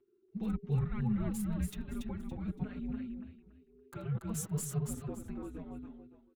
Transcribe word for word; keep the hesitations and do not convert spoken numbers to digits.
भरपूर रंगीत चित्रपट बघत नाही, कारण असं सगळं बघण्यामध्ये